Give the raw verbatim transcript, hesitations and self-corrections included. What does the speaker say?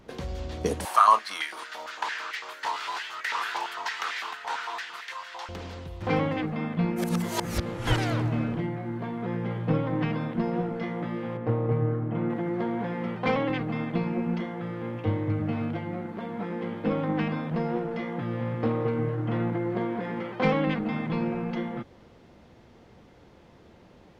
It found you.